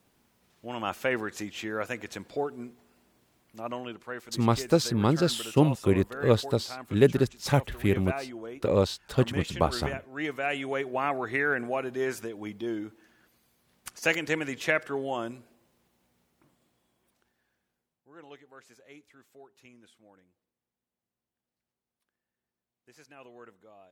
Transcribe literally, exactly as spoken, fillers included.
Mastас मंजस सोम करित अस्तस लेदर छट फिरमत त अस थचमत बासान Second Timothy chapter one. We're going to look at verses eight through fourteen this morning. This is now the word of God.